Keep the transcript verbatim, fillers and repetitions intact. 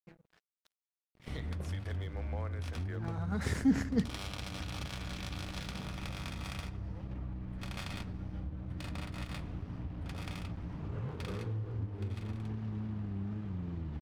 Sí, del mismo modo en el sentido ah.